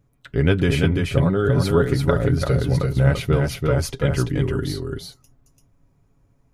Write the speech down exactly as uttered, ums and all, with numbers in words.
In addition, In addition Garner, Garner is recognized, is recognized as one of Nashville's, Nashville's best, best interviewers. interviewers.